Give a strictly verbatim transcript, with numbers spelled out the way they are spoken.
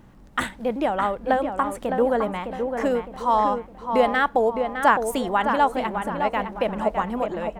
อ่ะเดี๋ยวเดี๋ยวเราเริ่มตั้งสเกจดูกันเลยไหมคือพอเดือนหน้าปุ๊บจากสี่วันที่เราเคยอ่านหนังสือด้วยกันเปลี่ยนเป็นหกวันให้หมดเลย